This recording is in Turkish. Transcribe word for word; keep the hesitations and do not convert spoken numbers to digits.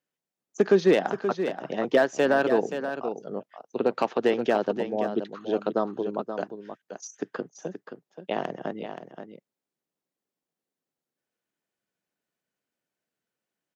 Sıkıcı ya. Sıkıcı ya. Yani gelseler de gelseler de olur. Burada kafa dengi adamı muhabbet kuracak adam bulmakta bulmakta sıkıntı. Sıkıntı. Yani hani yani hani